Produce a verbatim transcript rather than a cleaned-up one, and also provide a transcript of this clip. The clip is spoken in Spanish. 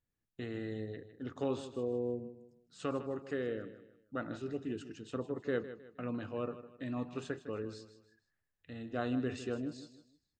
eh, el costo solo porque, bueno, eso es lo que yo escuché, solo porque a lo mejor en otros sectores eh, ya hay inversiones